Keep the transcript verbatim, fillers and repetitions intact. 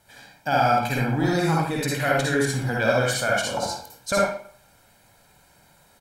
uh, can really help you get to criteria compared to other specialists. So